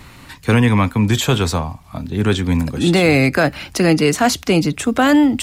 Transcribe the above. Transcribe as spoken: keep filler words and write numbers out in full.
결혼이 그만큼 늦춰져서 이루어지고 있는 것이죠. 네, 그러니까 제가 이제 사십 대 이제 초반